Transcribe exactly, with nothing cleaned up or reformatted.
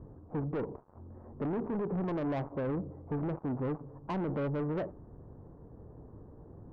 his books, the meeting with him on the last day, his messengers, and the day of resurrection.